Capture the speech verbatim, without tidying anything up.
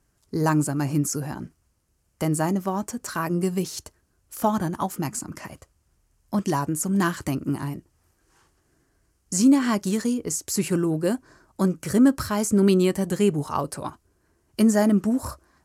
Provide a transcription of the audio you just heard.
langsamer hinzuhören. Denn seine Worte tragen Gewicht, fordern Aufmerksamkeit und laden zum Nachdenken ein. Sina Hagiri ist Psychologe und Grimme-Preis nominierter Drehbuchautor. In seinem Buch